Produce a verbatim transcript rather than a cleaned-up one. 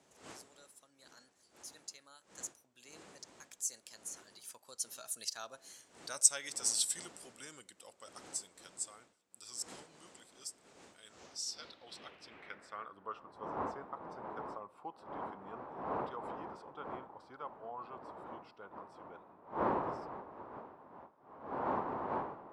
Episode von mir an zu dem Thema das Problem mit Aktienkennzahlen, die ich vor kurzem veröffentlicht habe. Da zeige ich, dass es viele Probleme gibt, auch bei Aktienkennzahlen, dass es kaum möglich ist, ein Set aus Aktienkennzahlen, also beispielsweise zehn Aktienkennzahlen vorzudefinieren und die auf jedes Unternehmen aus jeder Branche zufriedenstellend anzuwenden. Das